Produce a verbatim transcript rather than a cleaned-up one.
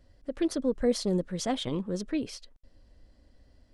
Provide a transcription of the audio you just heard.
The principal person in the procession was a priest.